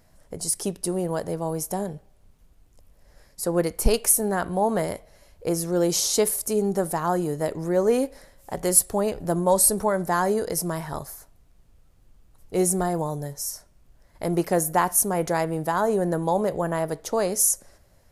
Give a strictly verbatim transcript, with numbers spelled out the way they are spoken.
and just keep doing what they've always done. So what it takes in that moment is really shifting the value that really, at this point, the most important value is my health, is my wellness. And because that's my driving value in the moment when I have a choice